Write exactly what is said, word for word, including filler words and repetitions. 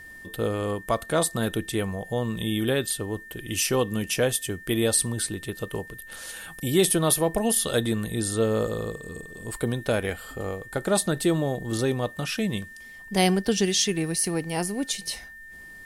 Вот, подкаст на эту тему, он и является вот еще одной частью переосмыслить этот опыт. Есть у нас вопрос один из, в комментариях, как раз на тему взаимоотношений. Да, и мы тоже решили его сегодня озвучить.